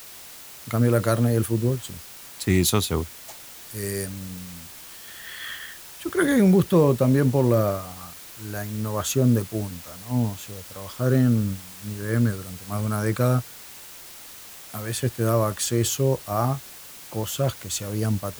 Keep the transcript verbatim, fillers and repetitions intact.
En cambio, la carne y el fútbol, sí. Sí, eso seguro. Eh, yo creo que hay un gusto también por la, la innovación de punta, ¿no? O sea, trabajar en, en I B M durante más de una década a veces te daba acceso a cosas que se habían patentado.